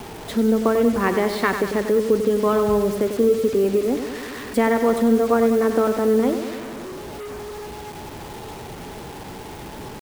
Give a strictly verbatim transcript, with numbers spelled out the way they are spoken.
পছন্দ করেন ভাজার সাথে সাথে উপর দিয়ে গরম অবস্থায় চিনি ছিটিয়ে দিলে, যারা পছন্দ করেন না দরকার নাই।